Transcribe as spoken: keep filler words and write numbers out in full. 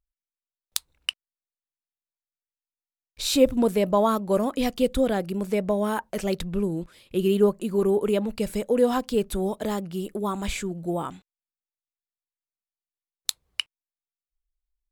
Shape muthemba wa ngoro ihakitwo rangi muthemba wa light blue igirirwo iguru ria mukebe uria uhakitwo rangi wa machungwa.